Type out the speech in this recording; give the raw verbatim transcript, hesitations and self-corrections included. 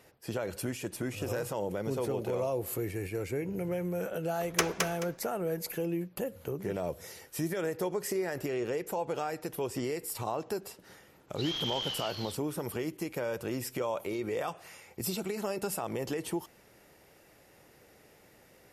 Es ist eigentlich zwischen Zwischensaison, ja. wenn man und so, so will. Laufen ist es ja schöner, wenn man einen Eigurt nehmen kann, wenn es keine Leute hat, oder? Genau. Sie sind ja dort oben gewesen, haben ihre Rede vorbereitet, die Sie jetzt halten. Heute Morgen zeigen wir es aus, am Freitag, äh, dreißig Jahre E W R. Es ist ja gleich noch interessant. Wir haben letzte Woche